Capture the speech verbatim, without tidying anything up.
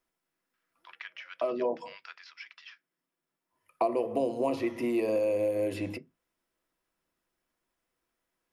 Dans lequel tu veux te Alors, prendre, tu as des objectifs. Alors bon, moi j'étais, euh, j'étais